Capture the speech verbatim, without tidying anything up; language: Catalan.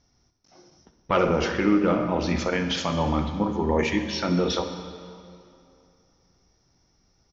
Per descriure els diferents fenòmens morfològics s'han desenvolupat